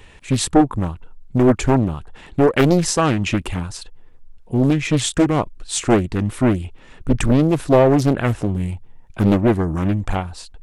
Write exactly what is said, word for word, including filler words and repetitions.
She spoke not, nor turned not, nor any sign she cast. Only she stood up, straight and free, between the flowers and Athelney, and the river running past.